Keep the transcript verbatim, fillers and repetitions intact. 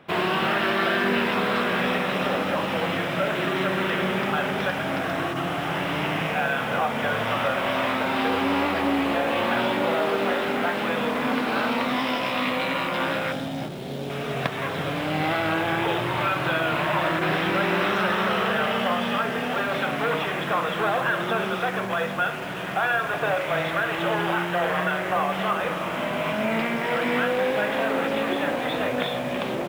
And the third placeman, it's all lapped over on that far side.